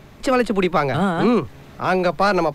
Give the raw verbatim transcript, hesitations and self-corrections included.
வளைச்சு பிடிப்பாங்க. அங்க பாரு நம்ம